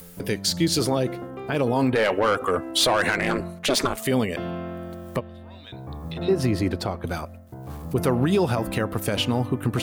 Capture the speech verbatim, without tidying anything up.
with excuses like, I had a long day at work, or sorry honey, I'm just not feeling it. But with Roman, it is easy to talk about. With a real healthcare professional who can